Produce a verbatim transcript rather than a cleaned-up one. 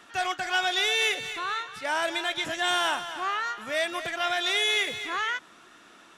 तेनू टकरावेली चार महीना की सजा वे टकरावेली